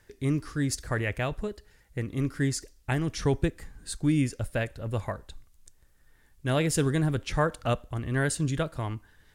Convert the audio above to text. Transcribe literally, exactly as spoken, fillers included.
increased cardiac output, and increased inotropic squeeze effect of the heart. Now, like I said, we're going to have a chart up on interesting g dot com